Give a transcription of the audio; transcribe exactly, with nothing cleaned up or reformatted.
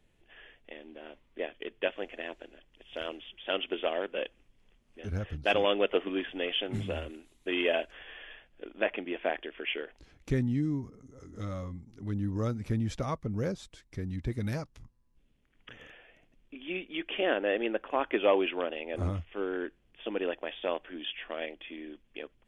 And, uh, yeah, it definitely can happen. It sounds sounds bizarre, but yeah, it happens. That along with the hallucinations, um, the uh, that can be a factor for sure. Can you, um, when you run, can you stop and rest? Can you take a nap? You you can. I mean, the clock is always running, and uh-huh. for somebody like myself who's trying to, you know,